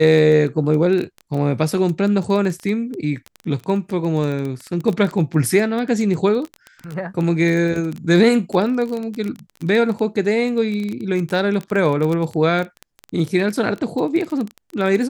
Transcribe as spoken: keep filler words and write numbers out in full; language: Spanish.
eh, como igual, como me paso comprando juegos en Steam y los compro como de- son compras compulsivas, no casi ni juego. Ya. Como que de vez en cuando como que veo los juegos que tengo y, y los instalo y los pruebo, los vuelvo a jugar. Y en general son hartos juegos viejos, son- la mayoría